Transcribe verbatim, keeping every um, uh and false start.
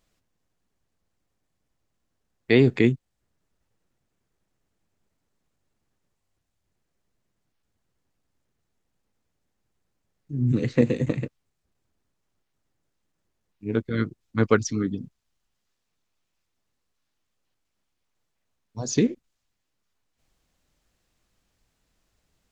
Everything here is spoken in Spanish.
Ok, ok. Creo que me, me parece muy bien. ¿Ah, sí?